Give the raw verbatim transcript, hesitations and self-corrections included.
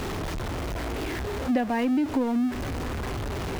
Давай бегом.